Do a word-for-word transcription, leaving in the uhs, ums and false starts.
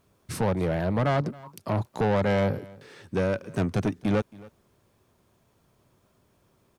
Kalifornia elmarad, akkor... De nem, tehát egy illat...